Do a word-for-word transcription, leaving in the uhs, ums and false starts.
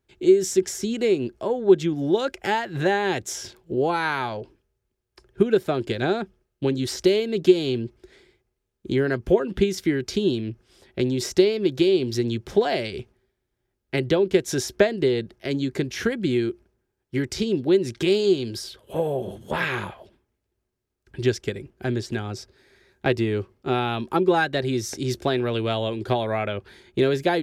is succeeding. Oh, would you look at that? Wow. Who'da thunk it, huh? When you stay in the game, you're an important piece for your team, and you stay in the games and you play and don't get suspended and you contribute, your team wins games. Oh, wow. Just kidding. I miss Nas. I do. Um, I'm glad that he's he's playing really well out in Colorado. You know, his guy